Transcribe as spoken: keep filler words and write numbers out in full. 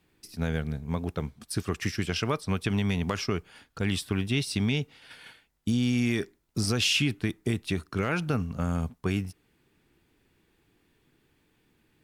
наверное, могу там в цифрах чуть-чуть ошибаться, но тем не менее большое количество людей, семей. И защиты этих граждан, по идее,